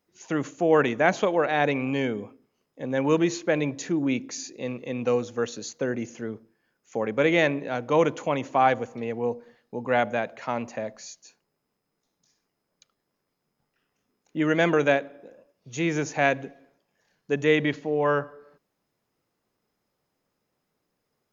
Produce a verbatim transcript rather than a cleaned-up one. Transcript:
through forty. That's what we're adding new. And then we'll be spending two weeks in, in those verses thirty through forty. But again, uh, go to twenty-five with me, and we'll, we'll grab that context. You remember that Jesus had, the day before